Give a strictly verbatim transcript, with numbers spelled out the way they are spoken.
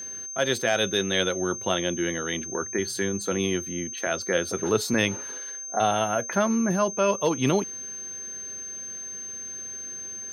I just added in there that we're planning on doing a range workday soon. So any of you Chaz guys that are listening, uh, come help out. Oh, you know what?